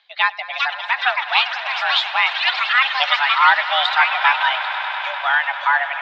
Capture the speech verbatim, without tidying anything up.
You got there because I remember when we first went, there was like articles talking about like you weren't a part of an